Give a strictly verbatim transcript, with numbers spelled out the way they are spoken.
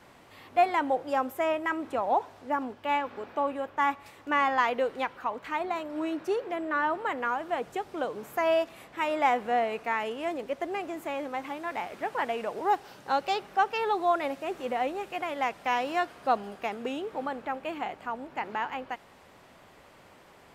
Đây là một dòng xe năm chỗ gầm cao của Toyota mà lại được nhập khẩu Thái Lan nguyên chiếc, nên nếu mà nói về chất lượng xe hay là về cái những cái tính năng trên xe thì Mai thấy nó đã rất là đầy đủ rồi. Ở cái có cái logo này này các anh chị để ý nhé, cái đây là cái cụm cảm biến của mình trong cái hệ thống cảnh báo an toàn.